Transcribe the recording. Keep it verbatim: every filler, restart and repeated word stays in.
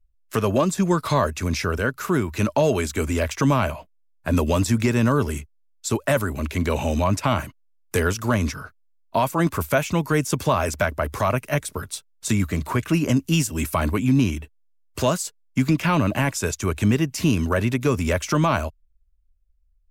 For the ones who work hard to ensure their crew can always go the extra mile, and the ones who get in early so everyone can go home on time, there's Grainger, offering professional-grade supplies backed by product experts so you can quickly and easily find what you need. Plus, you can count on access to a committed team ready to go the extra mile